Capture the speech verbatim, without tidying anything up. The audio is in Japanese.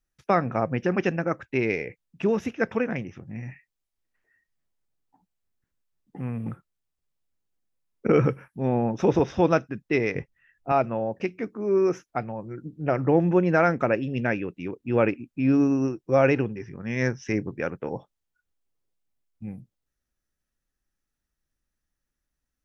スパンがめちゃめちゃ長くて、業績が取れないんですよね。うん。もう、そうそう、そうなってて、あの、結局、あの、な論文にならんから意味ないよって言わ言われ、言われるんですよね、生物やると。うん。